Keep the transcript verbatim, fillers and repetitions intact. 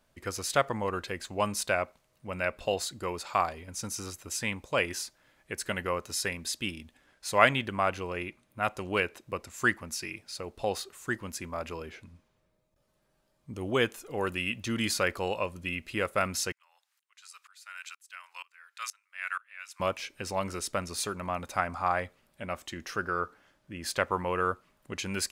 because the stepper motor takes one step when that pulse goes high, and since this is the same place, it's going to go at the same speed. So I need to modulate not the width, but the frequency, so pulse frequency modulation. The width, or the duty cycle of the P F M signal, which is the percentage that's down low there, doesn't matter as much as long as it spends a certain amount of time high, enough to trigger the stepper motor, which in this case